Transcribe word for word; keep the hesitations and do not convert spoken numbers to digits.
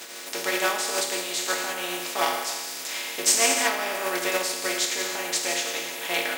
The breed also has been used for honey in fox. Its name, however, reveals the breed's true hunting specialty, hair.